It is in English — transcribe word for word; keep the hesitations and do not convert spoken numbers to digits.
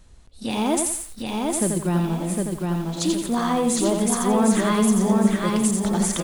Yes, yes, said the grandmother, said the grandmother. She flies where the sworn hinds and the cluster.